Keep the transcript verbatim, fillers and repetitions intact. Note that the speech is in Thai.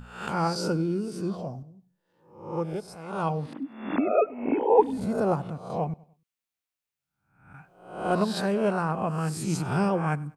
ซื้อซื้อของบนเว็บไซต์เราที่ตลาด .com เราต้องใช้เวลาประมาณสี่สิบห้าวัน